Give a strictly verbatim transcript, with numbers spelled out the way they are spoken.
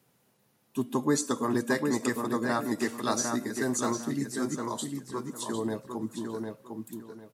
Tutto questo con le tecniche fotografiche classiche, senza l'utilizzo di post-produzione o computer.